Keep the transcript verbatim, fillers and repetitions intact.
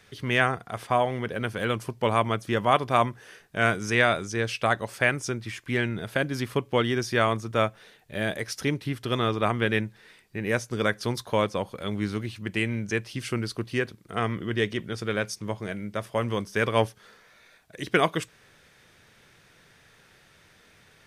mehr Erfahrung mit N F L und Football haben, als wir erwartet haben, äh, sehr, sehr stark auch Fans sind, die spielen Fantasy-Football jedes Jahr und sind da äh, extrem tief drin, also da haben wir den, in den ersten Redaktionscalls auch irgendwie wirklich mit denen sehr tief schon diskutiert ähm, über die Ergebnisse der letzten Wochenenden, da freuen wir uns sehr drauf. Ich bin auch gespannt,